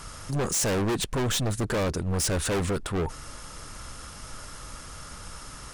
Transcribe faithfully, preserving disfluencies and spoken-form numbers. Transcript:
She did not say which portion of the garden was her favourite walk.